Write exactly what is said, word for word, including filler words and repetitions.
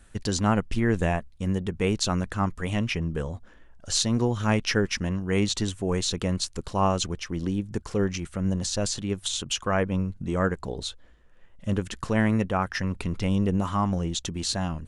It does not appear that, in the debates on the Comprehension Bill, a single high churchman raised his voice against the clause which relieved the clergy from the necessity of subscribing the Articles, and of declaring the doctrine contained in the homilies to be sound.